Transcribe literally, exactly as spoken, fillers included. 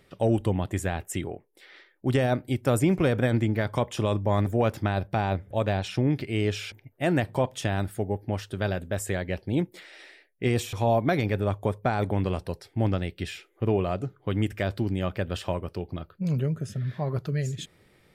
Automatizáció. Ugye itt az employer brandinggel kapcsolatban volt már pár adásunk, és ennek kapcsán fogok most veled beszélgetni, és ha megengeded, akkor pár gondolatot mondanék is rólad, hogy mit kell tudnia a kedves hallgatóknak. Nagyon köszönöm, hallgatom én is.